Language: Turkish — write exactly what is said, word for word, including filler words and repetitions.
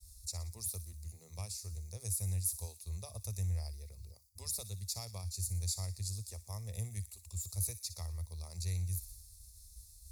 Cem Bursa Bülbülü'nün başrolünde ve senarist koltuğunda Ata Demirer yer alıyor. Bursa'da bir çay bahçesinde şarkıcılık yapan ve en büyük tutkusu kaset çıkarmak olan Cengiz